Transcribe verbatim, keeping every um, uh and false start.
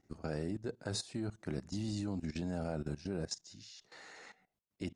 Wrede assure que la division du général Jellachich est